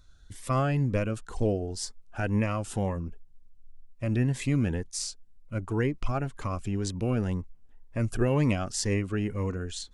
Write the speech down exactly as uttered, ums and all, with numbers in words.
A fine bed of coals had now formed, and in a few minutes a great pot of coffee was boiling and throwing out savory odors.